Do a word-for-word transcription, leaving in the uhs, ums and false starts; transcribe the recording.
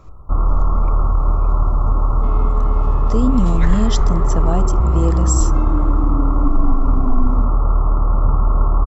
Ты не умеешь танцевать велес.